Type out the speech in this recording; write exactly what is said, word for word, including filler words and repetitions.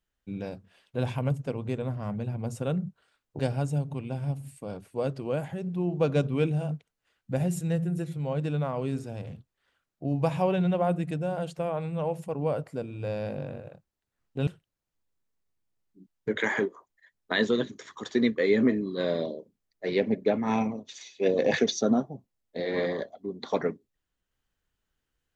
ال- للحملات الترويجية اللي أنا هعملها مثلا، وأجهزها كلها في في وقت واحد، وبجدولها بحيث إن هي تنزل في المواعيد اللي أنا عاوزها يعني. وبحاول إن أنا بعد كده أشتغل على إن أنا أوفر وقت لل لل- فكرة حلوة. أنا عايز أقول لك أنت فكرتني بأيام ال- أيام الجامعة في آخر سنة، آه، قبل ما أتخرج.